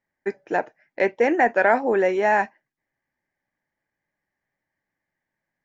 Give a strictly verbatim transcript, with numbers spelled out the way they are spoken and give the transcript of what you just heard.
ütleb, et enne ta rahule ei jää.